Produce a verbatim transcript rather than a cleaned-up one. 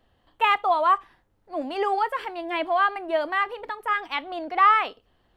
แก้ตัวว่าหนูไม่รู้ว่าจะทำยังไงเพราะว่ามันเยอะมากพี่ไม่ต้องจ้างแอดมินก็ได้